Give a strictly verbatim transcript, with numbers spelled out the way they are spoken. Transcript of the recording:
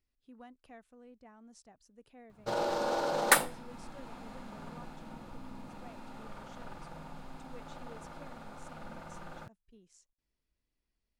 He went carefully down the steps of the caravan. Rosalie stood at the window watching him picking his way to the other shows, to which he was carrying the same message of peace.